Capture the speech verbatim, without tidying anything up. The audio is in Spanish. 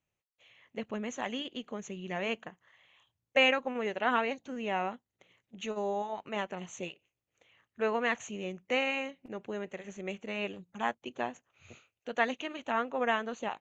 Después me salí y conseguí la beca. Pero como yo trabajaba y estudiaba, yo me atrasé. Luego me accidenté, no pude meter ese semestre en las prácticas. Total es que me estaban cobrando, o sea,